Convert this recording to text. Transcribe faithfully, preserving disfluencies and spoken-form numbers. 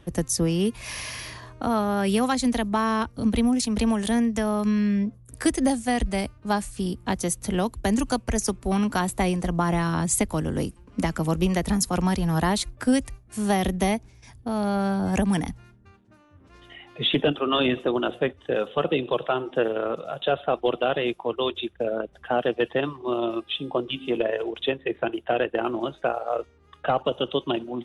Tățui. Eu v-aș întreba, în primul și în primul rând, cât de verde va fi acest loc? Pentru că presupun că asta e întrebarea secolului. Dacă vorbim de transformări în oraș, cât verde uh, rămâne? Și pentru noi este un aspect foarte important această abordare ecologică care vedem și în condițiile urgenței sanitare de anul ăsta capătă tot mai mult